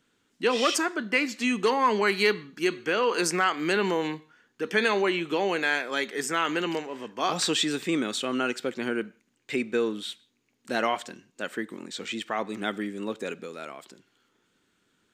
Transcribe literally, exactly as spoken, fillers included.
Yo, what type of dates do you go on where your your bill is not minimum, depending on where you going at, like, it's not a minimum of a buck? Also, she's a female, so I'm not expecting her to pay bills that often, that frequently. So she's probably never even looked at a bill that often.